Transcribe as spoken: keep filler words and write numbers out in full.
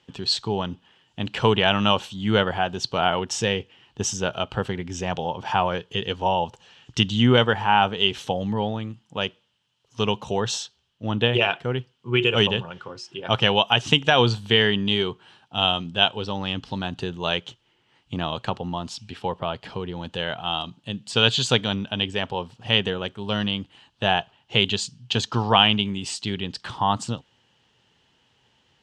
through school. And and Cody, I don't know if you ever had this, but I would say this is a, a perfect example of how it, it evolved. Did you ever have a foam rolling like little course one day? Yeah, Cody, we did a oh, foam rolling course. Yeah. Okay, well, I think that was very new. Um, that was only implemented like, you know, a couple months before probably Cody went there. Um, and so that's just like an, an example of, hey, they're like learning that, hey, just just grinding these students constantly